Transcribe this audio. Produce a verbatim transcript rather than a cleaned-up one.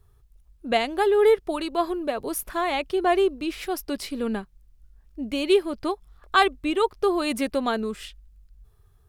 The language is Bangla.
ব্যাঙ্গালোরের পরিবহন ব্যবস্থা একেবারেই বিশ্বস্ত ছিল না, দেরি হত আর বিরক্ত হয়ে যেত মানুষ।